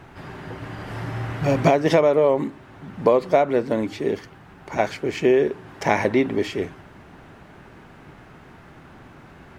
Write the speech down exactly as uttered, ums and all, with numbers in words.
بعضی خبرها باز قبل از آنی که پخش بشه تحلیل بشه.